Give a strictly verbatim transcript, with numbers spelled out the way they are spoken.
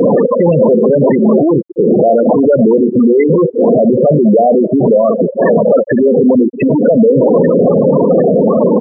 Tem um importante curso para cuidadores leigos de familiares idosos, para crianças do município também.